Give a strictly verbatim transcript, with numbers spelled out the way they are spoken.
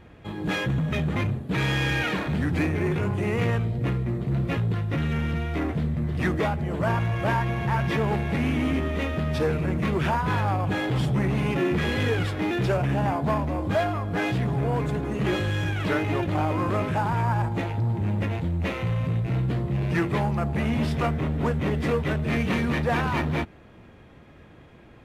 You did it again. You got me right back at your feet, telling you how sweet it is to have all the love that you want to give. Turn your power up high. You're gonna be stuck with me till the day you die.